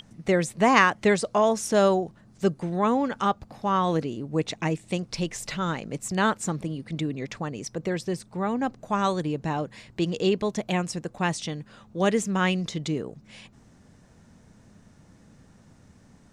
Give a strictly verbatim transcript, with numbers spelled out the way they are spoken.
there's that. There's also the grown-up quality, which I think takes time. It's not something you can do in your twenties, but there's this grown-up quality about being able to answer the question, what is mine to do?